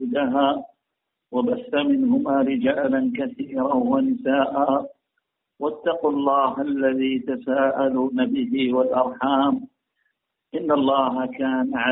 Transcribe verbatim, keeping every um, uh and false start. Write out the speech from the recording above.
هداها وبث منهما رجالا كثيرا ونساء واتقوا الله الذي تساءلون به والأرحام إن الله كان